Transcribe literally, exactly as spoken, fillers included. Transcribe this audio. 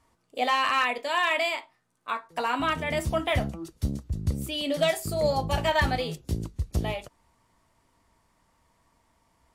ఇలా ఆడితో ఆడే అక్కలా మాట్లాడేసుకుంటాడు. సీనుగాడు సూపర్ కదా మరి. లైట్